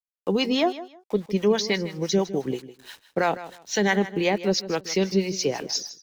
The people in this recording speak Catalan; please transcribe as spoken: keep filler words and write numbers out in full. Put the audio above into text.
Avui dia continua sent un museu públic, però se n'han ampliat les col·leccions inicials.